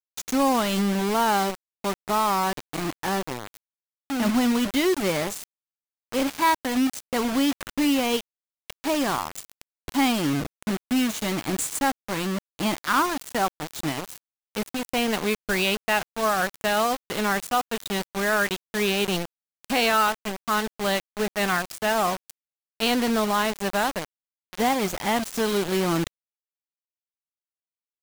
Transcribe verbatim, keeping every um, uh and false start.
showing love for God and others. And when we do this, it happens that we create chaos, pain, confusion, and suffering in our selfishness. Is he saying that we create that for ourselves? In our selfishness, we're already creating chaos and conflict within ourselves and in the lives of others. That is absolutely on